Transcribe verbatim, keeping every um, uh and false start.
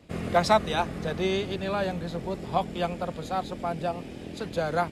dahsyat ya. Jadi inilah yang disebut hoax yang terbesar sepanjang sejarah